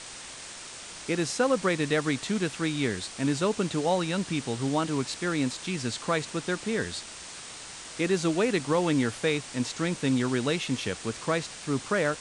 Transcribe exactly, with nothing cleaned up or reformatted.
It is celebrated every two to three years and is open to all young people who want to experience Jesus Christ with their peers. It is a way to grow in your faith and strengthen your relationship with Christ through prayer